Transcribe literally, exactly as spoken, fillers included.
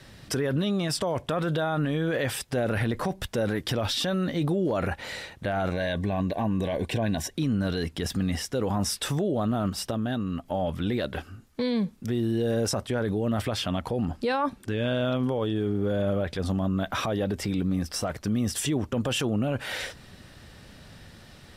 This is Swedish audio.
Utredning startade där nu efter helikopterkraschen igår, där bland andra Ukrainas inrikesminister och hans två närmsta män avled. Mm. Vi satt ju här igår när flasharna kom. Ja. Det var ju verkligen som man hajade till minst sagt. Minst fjorton personer